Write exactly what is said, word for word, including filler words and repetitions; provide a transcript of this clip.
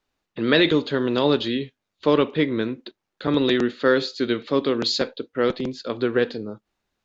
In medical terminology, photopigment commonly refers to the photoreceptor proteins of the retina.